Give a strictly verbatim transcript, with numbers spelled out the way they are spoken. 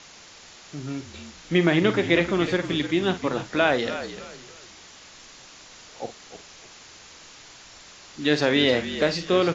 Uh-huh. Me imagino que querés conocer Filipinas por las playas. Yo sabía, casi todos los